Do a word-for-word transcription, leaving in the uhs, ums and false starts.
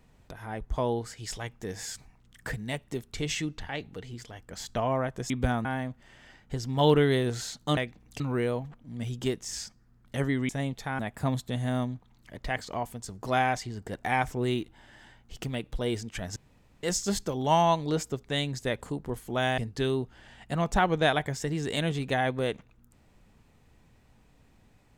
The high post, he's like this connective tissue type, but he's like a star at the rebound time. His motor is unreal. I mean, he gets every same time that comes to him. Attacks the offensive glass. He's a good athlete. He can make plays in transition. It's just a long list of things that Cooper Flagg can do. And on top of that, like I said, he's an energy guy, but